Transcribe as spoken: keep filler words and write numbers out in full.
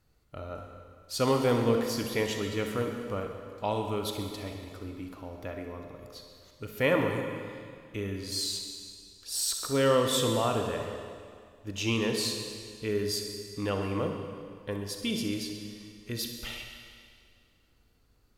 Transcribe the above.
Uh, some of them look substantially different, but all of those can technically be called daddy long legs. The family is Sclerosomatidae. The genus is Nelema, and the species is P-